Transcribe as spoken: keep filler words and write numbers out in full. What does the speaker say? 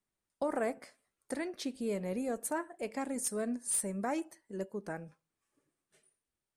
Horrek tren txikien heriotza ekarri zuen zenbait lekutan.